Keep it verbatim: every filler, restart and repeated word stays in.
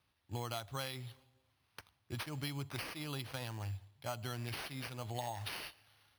Lord, I pray that you'll be with the Seeley family, God, during this season of loss.